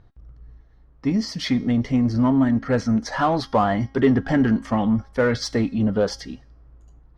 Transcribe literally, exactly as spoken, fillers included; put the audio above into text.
The institute maintains an online presence housed by, but independent from, Ferris State University.